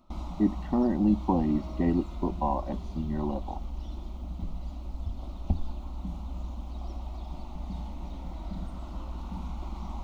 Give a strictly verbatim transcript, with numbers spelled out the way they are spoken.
It currently plays Gaelic football at senior level.